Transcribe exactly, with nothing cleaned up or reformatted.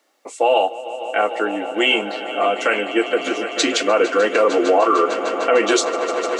a fall after you've weaned, uh, trying to get them to teach them how to drink out of a water. I mean, just